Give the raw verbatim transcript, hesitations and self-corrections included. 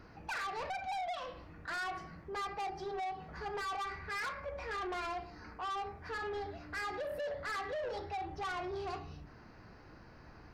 तारे बदलेंगे। आज माताजी ने हमारा हाथ थामा है और हमें आगे से आगे लेकर जा रही है।